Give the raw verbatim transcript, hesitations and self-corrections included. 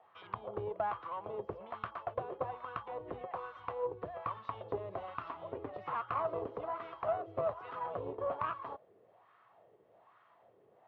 She never promised me that I will get the first place. From she jealous me. She said, I promise you the first place. You know, even I